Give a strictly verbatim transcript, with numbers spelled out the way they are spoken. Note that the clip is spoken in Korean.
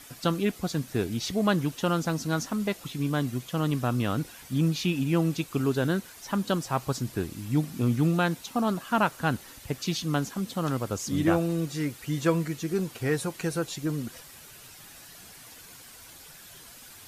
사 점 일 퍼센트, 이 십오만 육천 원 상승한 삼백구십이만 육천 원인 반면 임시 일용직 근로자는 삼 점 사 퍼센트, 육만 천 원 하락한 백칠십만 삼천 원을 받았습니다. 일용직, 비정규직은 계속해서 지금